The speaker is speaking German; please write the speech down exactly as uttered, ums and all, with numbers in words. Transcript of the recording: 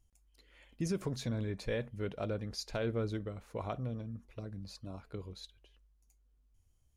Diese Funktionalität wird allerdings teilweise über vorhandenen Plugins nachgerüstet.